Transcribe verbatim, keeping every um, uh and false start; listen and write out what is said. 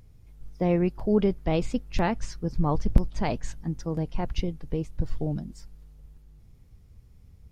They recorded basic tracks with multiple takes until they captured the best performance.